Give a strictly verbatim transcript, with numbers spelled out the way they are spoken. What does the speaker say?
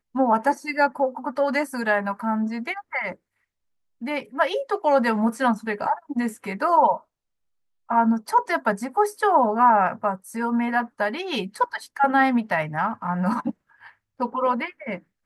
もう私が広告塔ですぐらいの感じで、で、まあいいところでももちろんそれがあるんですけど、あの、ちょっとやっぱ自己主張がやっぱ強めだったり、ちょっと引かないみたいな、あの、ところで、